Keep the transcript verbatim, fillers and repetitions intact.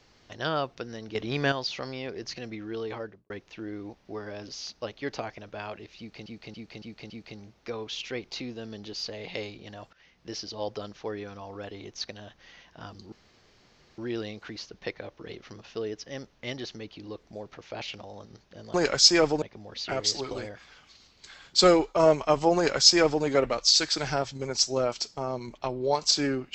sign up and then get emails from you, it's going to be really hard to break through. Whereas like you're talking about, if you can, you can, you can, you can, you can go straight to them and just say, hey, you know, this is all done for you and already, it's going to um, really increase the pickup rate from affiliates and, and just make you look more professional and, and like I see I've only, make a more serious absolutely. player. So um, I've only I see I've only got about six and a half minutes left. Um, I want to